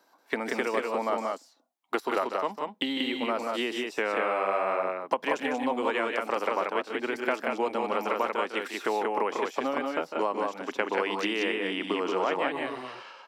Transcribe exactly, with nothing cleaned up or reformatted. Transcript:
финансироваться у нас государством, и у нас есть э, по-прежнему много вариантов разрабатывать игры. С каждым годом разрабатывать их все проще становится. Главное, чтобы у тебя была идея и было желание.